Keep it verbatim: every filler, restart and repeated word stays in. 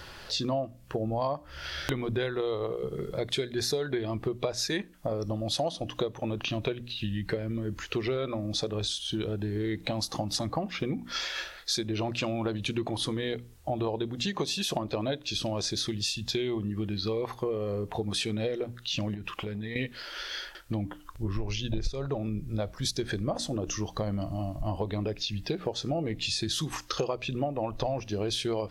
Sinon, pour moi, le modèle euh, actuel des soldes est un peu passé, euh, dans mon sens, en tout cas pour notre clientèle qui quand même est plutôt jeune, on s'adresse à des quinze à trente-cinq ans chez nous. C'est des gens qui ont l'habitude de consommer en dehors des boutiques aussi, sur Internet, qui sont assez sollicités au niveau des offres euh, promotionnelles, qui ont lieu toute l'année. Donc au jour J des soldes, on n'a plus cet effet de masse, on a toujours quand même un, un regain d'activité forcément, mais qui s'essouffle très rapidement dans le temps, je dirais sur